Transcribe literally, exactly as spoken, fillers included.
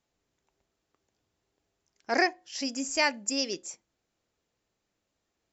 р шестьдесят девять